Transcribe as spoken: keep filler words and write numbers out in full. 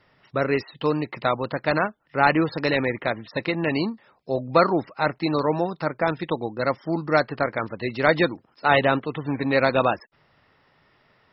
Barreessitoonni kitaabota kana raadiyoo sagalee Ameerikaaf ibsa kennaniin ogbarruuf artiin Oromoo tarkaanfii tokko gara fuulduraatti tarkaanfatee jira jedhu. Tsaayidaamxootu Finfinneerraa gabaase.